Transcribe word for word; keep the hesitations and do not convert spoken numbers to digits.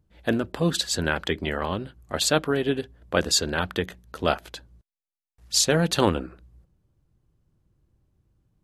and the postsynaptic neuron are separated by the synaptic cleft. Serotonin.